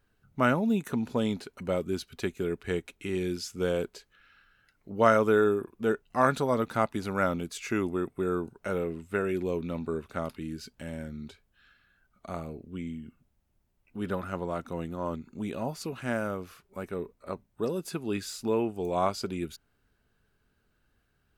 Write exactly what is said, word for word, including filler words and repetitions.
My only complaint about this particular pick is that while there there aren't a lot of copies around, it's true we're we're at a very low number of copies, and uh, we we don't have a lot going on. We also have like a, a relatively slow velocity of